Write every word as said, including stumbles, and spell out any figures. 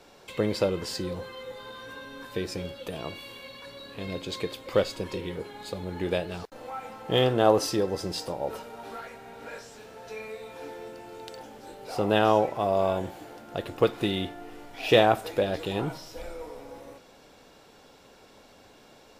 spring side of the seal facing down, and that just gets pressed into here. So I'm going to do that now. And now the seal is installed. So now um, I can put the shaft back in.